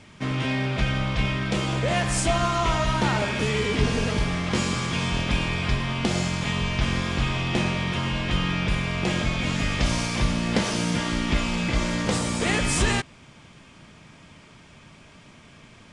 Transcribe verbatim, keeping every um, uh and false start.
It's all I need. It's